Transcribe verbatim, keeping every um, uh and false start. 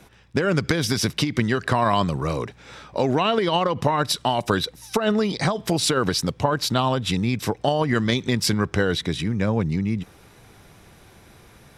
They're in the business of keeping your car on the road. O'Reilly Auto Parts offers friendly, helpful service and the parts knowledge you need for all your maintenance and repairs, because you know and you need.